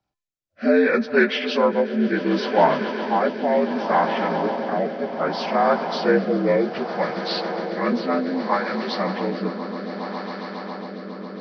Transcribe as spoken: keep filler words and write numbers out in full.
Hey, it's Paige DeSorbo from Diva Squad. High-quality fashion without the price tag. Say hello to Quince. One standing high-end essentials.